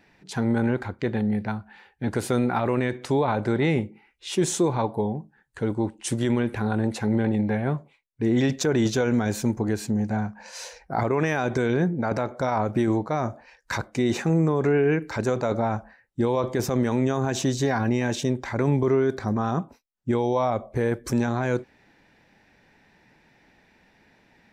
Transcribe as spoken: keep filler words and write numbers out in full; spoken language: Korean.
장면을 갖게 됩니다. 그것은 아론의 두 아들이 실수하고 결국 죽임을 당하는 장면인데요. 일 절, 이 절 말씀 보겠습니다. 아론의 아들 나답과 아비후가 각기 향로를 가져다가 여호와께서 명령하시지 아니하신 다른 불을 담아 여호와 앞에 분향하였